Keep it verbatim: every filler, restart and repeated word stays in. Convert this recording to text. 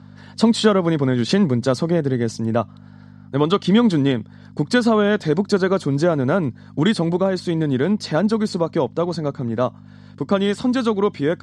청취자 여러분이 보내주신 문자 소개해드리겠습니다. 네, 먼저 김영준님, 국제사회에 대북 제재가 존재하는 한 우리 정부가 할 수 있는 일은 제한적일 수밖에 없다고 생각합니다. 북한이 선제적으로 비핵